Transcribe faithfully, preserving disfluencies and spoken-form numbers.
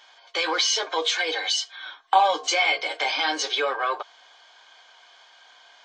They were simple traitors, all dead at the hands of your robot.